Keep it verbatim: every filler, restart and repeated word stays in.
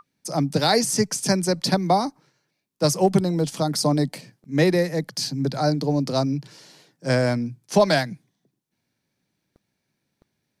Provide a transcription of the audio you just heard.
Am dreißigsten September das Opening mit Frank Sonic, Mayday Act mit allem drum und dran. Ähm, Vormerken.